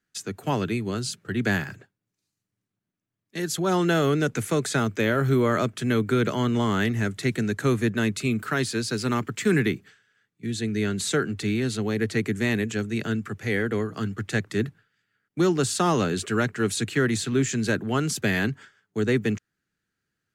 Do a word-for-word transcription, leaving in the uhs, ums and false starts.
The quality was pretty bad. It's well known that the folks out there who are up to no good online have taken the COVID nineteen crisis as an opportunity, using the uncertainty as a way to take advantage of the unprepared or unprotected. Will LaSala is Director of Security Solutions at OneSpan, where they've been